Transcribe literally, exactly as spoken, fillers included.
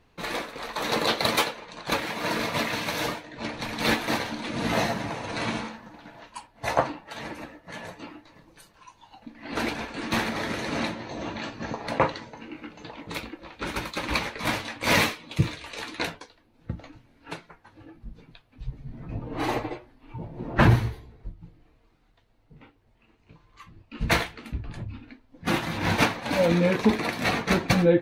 And they took